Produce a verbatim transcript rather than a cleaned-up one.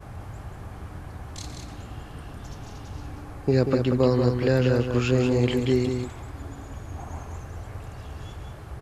Я погибал на пляже, окружение людей.